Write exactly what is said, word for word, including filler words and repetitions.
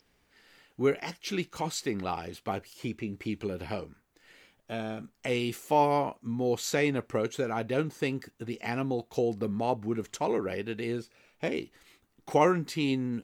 We're actually costing lives by keeping people at home. Um, a far more sane approach that I don't think the animal called the mob would have tolerated is, hey, quarantine